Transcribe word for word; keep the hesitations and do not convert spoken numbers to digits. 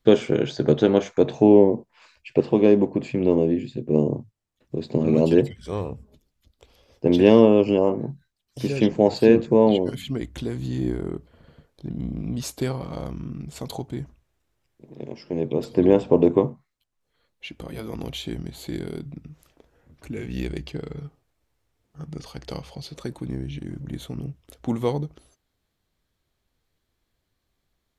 Toi, je, je sais pas, toi, moi, je suis pas trop. J'ai pas trop regardé beaucoup de films dans ma vie, je sais pas. Où t'en as Moi, regardé. quelques-uns. T'aimes bien, Quelques... euh, généralement? Plus Hier, film j'ai vu un français, film, toi? j'ai vu un ou- film avec Clavier, euh, les mystères à euh, Saint-Tropez. euh, Je connais pas. C'était bien, ça parle de quoi? J'ai pas regardé en entier, mais c'est euh, Clavier avec euh, un autre acteur français très connu, mais j'ai oublié son nom. Boulevard.